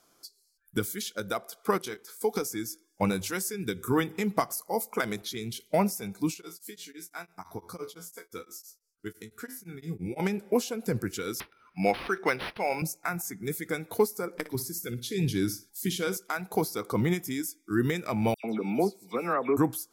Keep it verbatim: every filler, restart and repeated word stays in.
The Fish Adapt project focuses on addressing the growing impacts of climate change on Saint Lucia's fisheries and aquaculture sectors. With increasingly warming ocean temperatures, more frequent storms, and significant coastal ecosystem changes, fishers and coastal communities remain among the most vulnerable groups